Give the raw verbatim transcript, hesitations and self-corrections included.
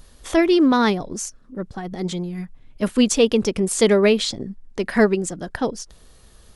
Thirty miles, replied the engineer, if we take into consideration the curvings of the coast.